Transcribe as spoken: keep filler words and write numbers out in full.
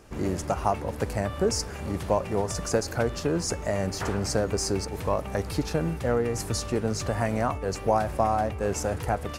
is the hub of the campus. You've got your success coaches and student services. We've got a kitchen areas for students to hang out. There's Wi-Fi, there's a cafeteria.